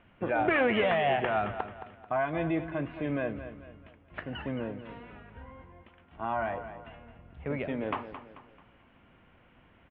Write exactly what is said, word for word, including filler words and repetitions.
Good job. Booyah! Good job. Alright, I'm gonna do consumed. Consumed. Alright. Here we go. Consumed.